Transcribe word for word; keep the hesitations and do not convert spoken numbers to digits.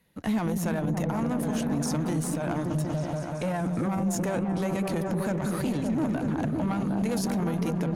hänvisar även till annan forskning som visar att eh, man ska lägga krut på själva skillnaden här. Och man, dels kan man ju titta